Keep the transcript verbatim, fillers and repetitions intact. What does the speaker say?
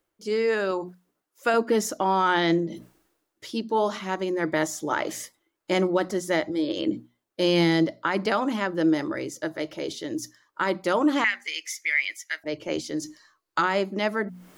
do focus on people having their best life. And what does that mean? And I don't have the memories of vacations. I don't have the experience of vacations. I've never